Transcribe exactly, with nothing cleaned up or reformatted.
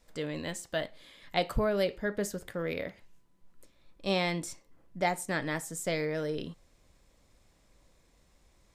doing this, but I correlate purpose with career. And that's not necessarily